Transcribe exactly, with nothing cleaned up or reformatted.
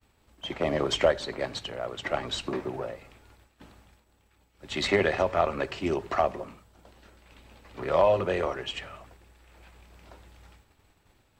She came here with strikes against her I was trying to smooth away. But she's here to help out on the Kiel problem. We all obey orders, Joe.